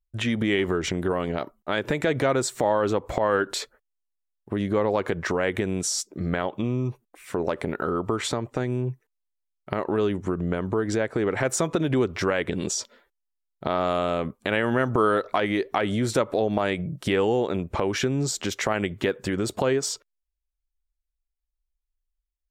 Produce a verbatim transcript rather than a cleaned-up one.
G B A version growing up. I think I got as far as a part where you go to like a dragon's mountain for like an herb or something. I don't really remember exactly, but it had something to do with dragons. Uh, and I remember I I used up all my gil and potions just trying to get through this place.